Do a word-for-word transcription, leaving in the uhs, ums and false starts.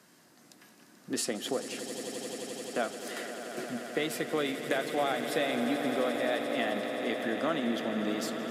the same switch. So basically, that's why I'm saying you can go ahead and if you're going to use one of these,